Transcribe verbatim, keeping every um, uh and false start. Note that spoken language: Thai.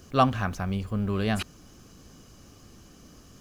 ลองถามสามีคุณดูหรือยัง